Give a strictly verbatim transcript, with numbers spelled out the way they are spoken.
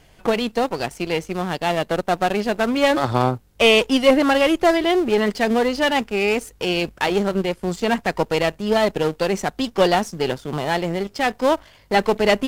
cuerito, porque así le decimos acá a la torta parrilla también. Ajá. Eh, y desde Margarita Belén viene el Chango Orellana, que es, eh, ahí es donde funciona esta cooperativa de productores apícolas de los humedales del Chaco. La cooperativa